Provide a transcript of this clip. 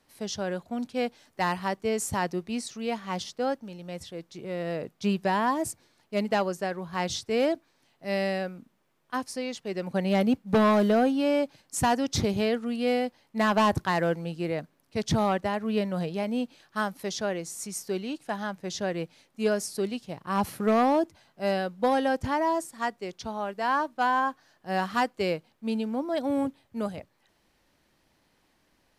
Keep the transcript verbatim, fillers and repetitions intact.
فشار خون که در حد صد و بیست روی هشتاد میلیمتر جیوه است، یعنی دوازده رو هشته افزایش پیدا میکنه، یعنی بالای صد و چهل روی نود قرار میگیره که چهارده روی نه، یعنی هم فشار سیستولیک و هم فشار دیاستولیک افراد بالاتر از حد چهارده و حد مینیموم اون نه.